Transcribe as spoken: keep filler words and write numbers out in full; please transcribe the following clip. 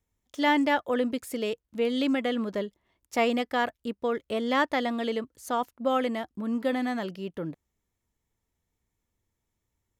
Atlanta ഒളിമ്പിക്സിലെ വെള്ളി medal മുതൽ ചൈനക്കാർ ഇപ്പോൾ എല്ലാ തലങ്ങളിലും സോഫ്റ്റ്ബോളിന് മുൻഗണന നൽകിയിട്ടുണ്ട്.